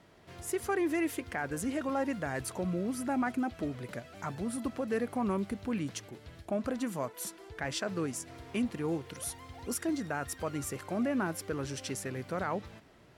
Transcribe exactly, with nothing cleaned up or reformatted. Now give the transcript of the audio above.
Se forem verificadas irregularidades como o uso da máquina pública, abuso do poder econômico e político, compra de votos, Caixa dois, entre outros, os candidatos podem ser condenados pela Justiça Eleitoral,